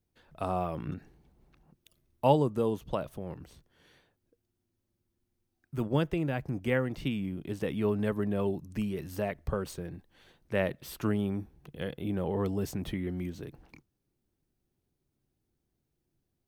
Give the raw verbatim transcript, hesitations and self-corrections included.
um, all of those platforms. The one thing that I can guarantee you is that you'll never know the exact person that stream, uh, you know, or listen to your music.